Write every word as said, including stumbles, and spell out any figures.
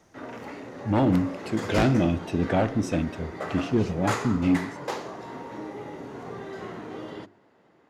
Mom took Grandma to the garden centre to hear the laughing hens.